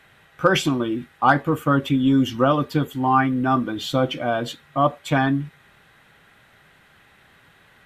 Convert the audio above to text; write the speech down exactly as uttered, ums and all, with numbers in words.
Personally, I prefer to use relative line numbers such as up ten.